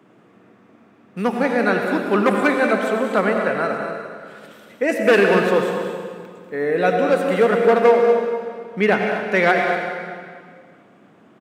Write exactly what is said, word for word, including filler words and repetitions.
No juegan al fútbol, no juegan absolutamente a nada. Es vergonzoso. Eh, las dudas que yo recuerdo, mira, te